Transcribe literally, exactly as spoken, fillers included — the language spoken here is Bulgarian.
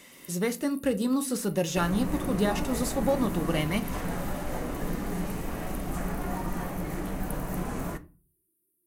Известен предимно със съдържание, подходящо за свободното време,